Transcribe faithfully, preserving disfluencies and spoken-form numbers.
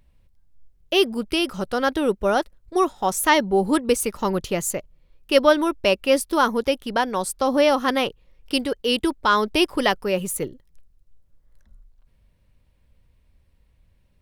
এই গোটেই ঘটনাটোৰ ওপৰত মোৰ সঁচাই বহুত বেছি খং উঠি আছে। কেৱল মোৰ পেকেজটো আহোঁতে কিবা নষ্ট হৈয়ে অহা নাই কিন্তু এইটো পাওঁতেই খোলাকৈ আহিছিল!